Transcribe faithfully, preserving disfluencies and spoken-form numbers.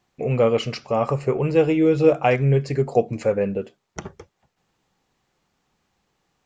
ungarischen Sprache für unseriöse, eigennützige Gruppen verwendet.